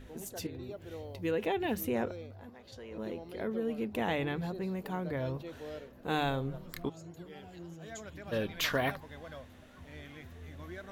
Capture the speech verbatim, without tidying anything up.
to to be like, oh no, see, I'm, I'm actually like a really good guy and I'm helping the Congo. Um, the track